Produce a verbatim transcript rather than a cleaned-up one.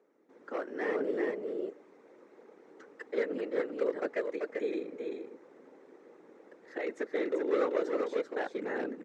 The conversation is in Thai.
ก่อนหน้านี้ยังเห็นเป็นตัวปกติดีใครจะไปรู้ว่าเขาคิดแบบนั้น